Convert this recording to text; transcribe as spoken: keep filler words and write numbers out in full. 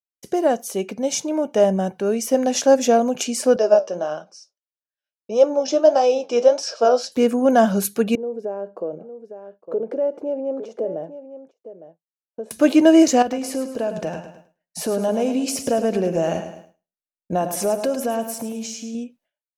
Inspiraci k dnešnímu tématu jsem našla v žalmu číslo devatenáct. V něm můžeme najít jeden z chvalozpěvů na Hospodinův zákon. Konkrétně v něm čteme: Hospodinovi řády jsou pravda, jsou na nejvýš spravedlivé, nad zlato vzácnější